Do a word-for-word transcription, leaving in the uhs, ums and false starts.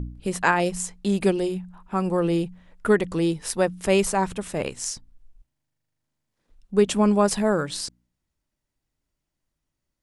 His eyes eagerly, hungrily, critically swept face after face. Which one was hers?